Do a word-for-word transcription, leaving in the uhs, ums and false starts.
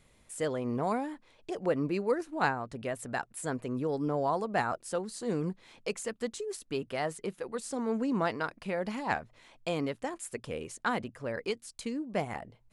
Silly Nora, it wouldn't be worthwhile to guess about something you'll know all about so soon, except that you speak as if it were someone we might not care to have, and if that's the case, I declare it's too bad.